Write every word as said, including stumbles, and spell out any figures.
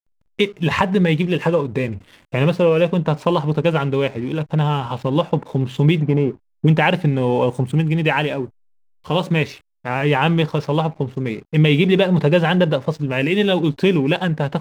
إيه لحد ما يجيب لي الحاجه قدامي. يعني مثلا وليكن انت هتصلح بوتاجاز عند واحد يقول لك انا هصلحه ب خمسمية جنيه، وانت عارف انه خمسمية جنيه دي عالي قوي. خلاص ماشي يا عمي، خ- صلحه ب خمسمية، اما يجيب لي بقى الموتاجاز عندي ابدا فاصل معاه، لان لو قلت له لا انت هتاخد